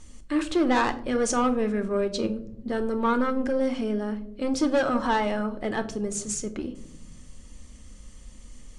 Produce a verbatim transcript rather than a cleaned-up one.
After that, it was all river voyaging, down the Monongahela, into the Ohio, and up the Mississippi.